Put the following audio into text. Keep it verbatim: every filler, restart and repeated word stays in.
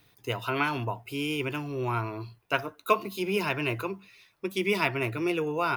เดี๋ยวครั้งหน้าผมบอกพี่ไม่ต้องห่วง แต่ก็ ก็เมื่อกี้พี่หายไปไหน ก็ เมื่อกี้พี่หายไปไหนก็ไม่รู้อะ